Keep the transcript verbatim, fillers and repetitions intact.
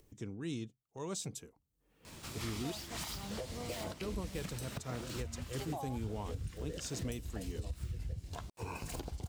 you can read or listen to. If you read, still don't get to have time to get to everything you want. Blinkist is made for you.